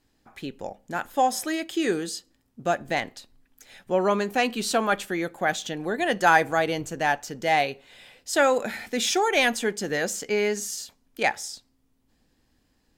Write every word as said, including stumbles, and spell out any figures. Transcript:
people. Not falsely accuse, but vent. Well, Roman, thank you so much for your question. We're going to dive right into that today. So the short answer to this is yes.